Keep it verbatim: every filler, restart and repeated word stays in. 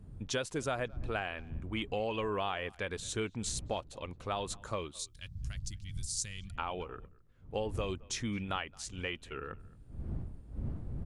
Just as I had planned, we all arrived at a certain spot on Cloud's coast at practically the same hour, although two nights later.